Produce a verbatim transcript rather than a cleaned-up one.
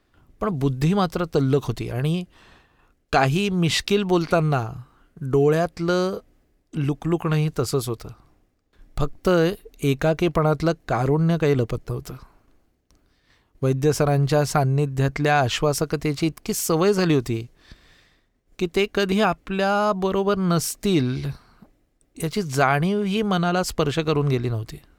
पण बुद्धी मात्र तल्लख होती आणि काही मिश्किल बोलताना डोळ्यातलं लुकलुकणंही तसंच होतं. फक्त एकाकीपणातलं कारुण्य काही लपत नव्हतं. वैद्यसरांच्या सान्निध्यातल्या आश्वासकतेची इतकी सवय झाली होती की ते कधी आपल्याबरोबर नसतील याची जाणीव ही मनाला स्पर्श करून गेली नव्हती.